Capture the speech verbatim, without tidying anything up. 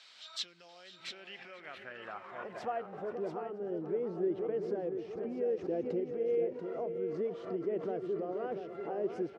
zu neun für die Bürgerfelder. Im zweiten Viertel Hameln wesentlich besser im Spiel. Der T B offensichtlich etwas überrascht, als es